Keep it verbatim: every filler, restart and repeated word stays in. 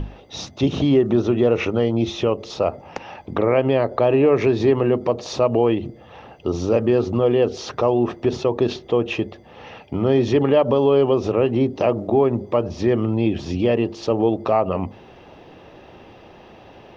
Стихия безудержная несется, громя, корежа землю под собой. За бездну лет скалу в песок источит, но и земля былое возродит, огонь подземный взъярится вулканом.